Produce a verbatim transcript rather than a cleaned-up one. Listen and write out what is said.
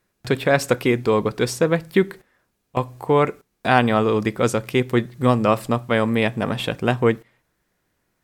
Hogyha ezt a két dolgot összevetjük, akkor árnyalódik az a kép, hogy Gandalfnak vajon miért nem esett le, hogy